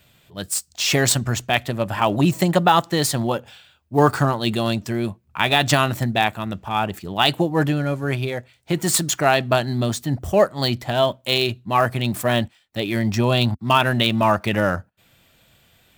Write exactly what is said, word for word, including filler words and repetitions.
Let's share some perspective of how we think about this and what we're currently going through. I got Jonathan back on the pod. If you like what we're doing over here, hit the subscribe button. Most importantly, tell a marketing friend that you're enjoying Modern Day Marketer.